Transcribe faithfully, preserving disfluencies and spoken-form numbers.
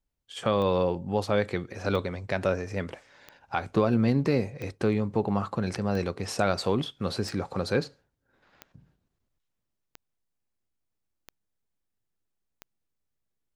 Yo, vos sabés que es algo que me encanta desde siempre. Actualmente estoy un poco más con el tema de lo que es Saga Souls. No sé si los conoces.